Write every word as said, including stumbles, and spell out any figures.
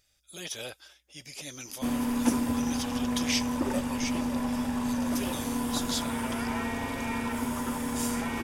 Later, he became involved with limited edition publishing, and the villain was assumed.